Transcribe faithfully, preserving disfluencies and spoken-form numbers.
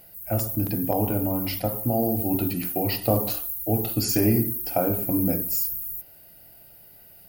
Erst mit dem Bau der neuen Stadtmauer wurde die Vorstadt Outrezey Teil von Metz.